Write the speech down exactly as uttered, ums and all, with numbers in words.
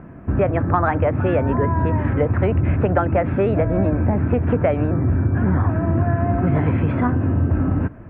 Il est venu reprendre un café et a négocié. Le truc, c'est que dans le café, il avait mis une tasse de kétamine. Non, vous avez fait ça?